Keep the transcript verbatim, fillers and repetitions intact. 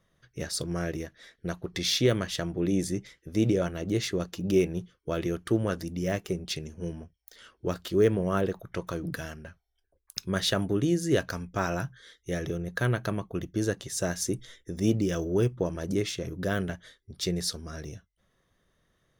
ya Somalia na kutishia mashambulizi dhidi ya wanajeshi wa kigeni waliotumwa dhidi yake nchini humo, wakiwemo wale kutoka Uganda. Mashambulizi ya Kampala yalionekana kama kulipiza kisasi dhidi ya uwepo wa majeshi ya Uganda nchini Somalia.